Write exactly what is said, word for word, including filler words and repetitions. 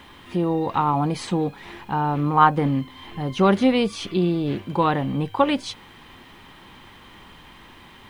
A oni su a, Mladen Đorđević i Goran Nikolić.